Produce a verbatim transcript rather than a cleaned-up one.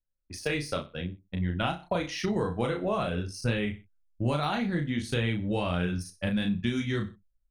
say something and you're not quite sure what it was, say, what I heard you say was, and then do your